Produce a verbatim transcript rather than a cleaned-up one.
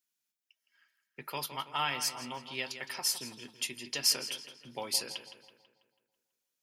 "Because my eyes are not yet accustomed to the desert," the boy said.